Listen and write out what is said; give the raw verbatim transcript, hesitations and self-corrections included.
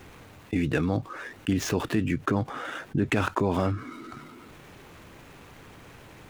Évidemment, il sortait du camp de Karakorum.